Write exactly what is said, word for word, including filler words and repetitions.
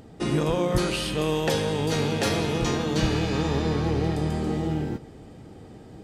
your soul.